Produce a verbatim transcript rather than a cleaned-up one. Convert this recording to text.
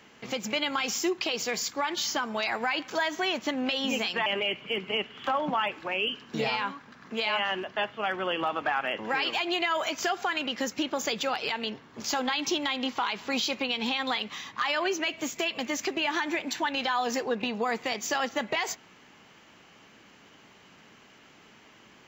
If it's been in my suitcase or scrunched somewhere, right, Leslie? It's amazing. Exactly. And it, it, it's so lightweight. Yeah. Yeah. And that's what I really love about it, too. Right. And, you know, it's so funny because people say, Joy, I mean, so nineteen ninety-five, free shipping and handling. I always make the statement, this could be one hundred twenty dollars. It would be worth it. So it's the best